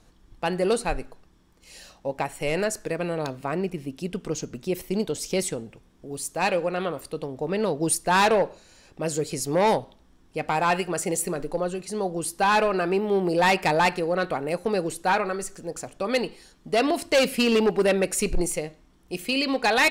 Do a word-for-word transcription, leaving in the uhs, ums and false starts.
Παντελώς άδικο. Ο καθένας πρέπει να αναλαμβάνει τη δική του προσωπική ευθύνη των σχέσεων του. Γουστάρω εγώ να είμαι με αυτόν τον κόμενο, γουστάρω μαζοχισμό. Για παράδειγμα, συναισθηματικό μαζοχισμό, γουστάρω να μην μου μιλάει καλά και εγώ να το ανέχομαι, γουστάρω να είμαι εξαρτώμενη. Δεν μου φταίει η φίλη μου που δεν με ξύπνησε. Η φίλη μου καλά